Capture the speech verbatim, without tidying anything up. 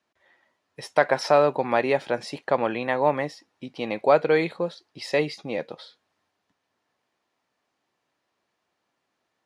Está casado con María Francisca Molina Gómez y tiene cuatro hijos y seis nietos.